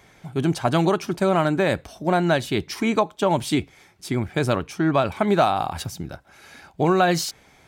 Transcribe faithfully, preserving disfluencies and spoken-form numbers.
요즘 자전거로 출퇴근하는데 포근한 날씨에 추위 걱정 없이 지금 회사로 출발합니다 하셨습니다. 오늘 날씨